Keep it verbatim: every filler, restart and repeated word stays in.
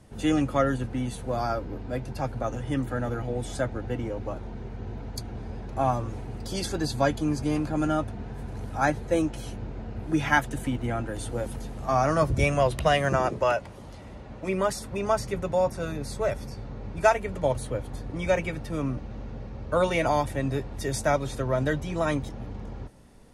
Jalen Carter's a beast. Well, I would like to talk about him for another whole separate video, but um, keys for this Vikings game coming up. I think we have to feed DeAndre Swift. Uh, I don't know if Gainwell's playing or not, but we must we must give the ball to Swift. You got to give the ball to Swift, and you got to give it to him early and often to, to establish the run. Their D-line